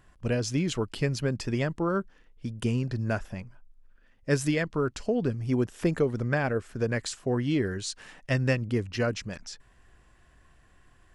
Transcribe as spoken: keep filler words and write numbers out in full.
But as these were kinsmen to the emperor, he gained nothing. As the emperor told him he would think over the matter for the next four years and then give judgment.